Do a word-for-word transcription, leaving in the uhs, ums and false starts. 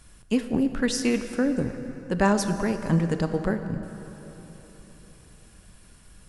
If we pursued further, the bows would break under the double burden.